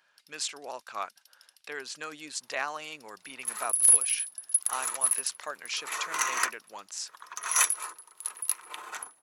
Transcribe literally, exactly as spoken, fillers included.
Mister Walcott, there is no use dallying or beating about the bush. I want this partnership terminated at once.